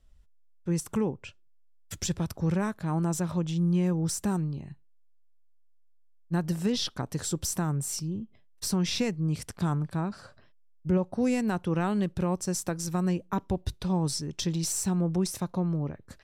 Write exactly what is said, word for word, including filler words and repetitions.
Tu jest klucz. W przypadku raka ona zachodzi nieustannie. Nadwyżka tych substancji w sąsiednich tkankach blokuje naturalny proces tak zwanej apoptozy, czyli samobójstwa komórek.